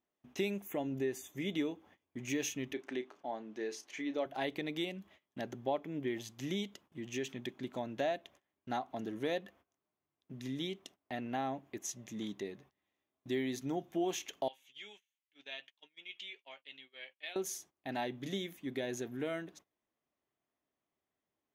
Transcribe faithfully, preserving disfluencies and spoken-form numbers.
think from this video, you just need to click on this three dot icon again, and at the bottom there is delete. You just need to click on that. Now on the red, delete, and now it's deleted. There is no post of you to that community or anywhere else, and I believe you guys have learned.